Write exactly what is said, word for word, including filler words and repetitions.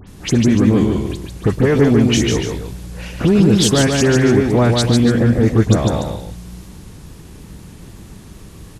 can be removed. Prepare the windshield. Clean the scratched area with wax cleaner and paper towel.